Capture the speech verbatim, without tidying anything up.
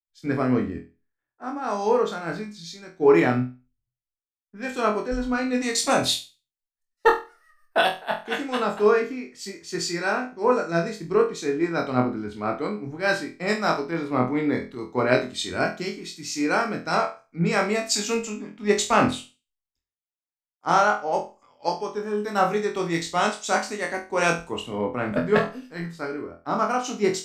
στην εφαρμογή. Άμα ο όρος αναζήτησης είναι Korean, δεύτερο αποτέλεσμα είναι The Expanse. Και όχι μόνο αυτό, έχει σε σειρά όλα, δηλαδή στην πρώτη σελίδα των αποτελεσμάτων μου βγάζει ένα αποτέλεσμα που είναι το κορεάτικη σειρά και έχει στη σειρά μετά μία-μία τη σεζόν του, του The Expanse. Άρα ό, όποτε θέλετε να βρείτε το The Expanse, ψάξτε για κάτι κορεάτικο στο Prime Video, έχετε στα γρήγορα. Άμα γράψω The Expanse